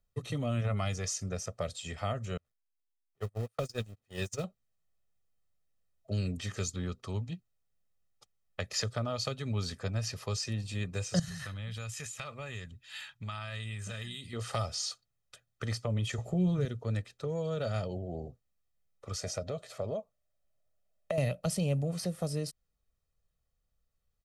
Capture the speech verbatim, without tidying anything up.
Tu que manja mais assim dessa parte de hardware, eu vou fazer a limpeza com dicas do YouTube. É que seu canal é só de música, né? Se fosse de dessas coisas também, eu já acessava ele. Mas aí eu faço principalmente o cooler, o conector, a- o processador que tu falou? É, assim, é bom você fazer